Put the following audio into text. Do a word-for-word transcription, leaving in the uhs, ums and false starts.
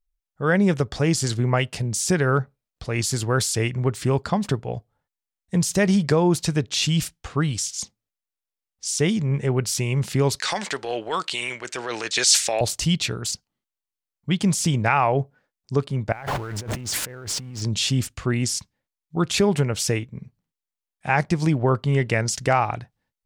or any of the places we might consider places where Satan would feel comfortable. Instead, he goes to the chief priests. Satan, it would seem, feels comfortable working with the religious false teachers. We can see now, looking backwards, that these Pharisees and chief priests were children of Satan, actively working against God,